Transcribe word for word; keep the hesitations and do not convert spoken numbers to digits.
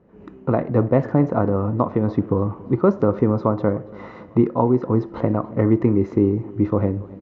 like the best kinds are the not famous people because the famous ones right they always always plan out everything they say beforehand